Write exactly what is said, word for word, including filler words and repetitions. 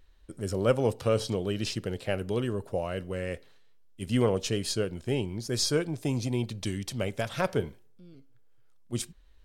there's a level of personal leadership and accountability required where if you want to achieve certain things, there's certain things you need to do to make that happen, mm. which